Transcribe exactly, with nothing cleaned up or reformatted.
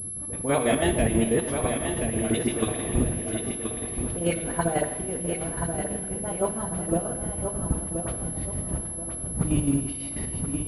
Después obviamente hay después obviamente hay y